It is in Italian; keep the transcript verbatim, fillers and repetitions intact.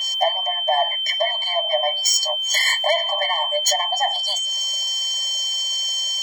la documentale, il più bello che io abbia mai visto. Poi al Copenaghen c'è una cosa fighissima.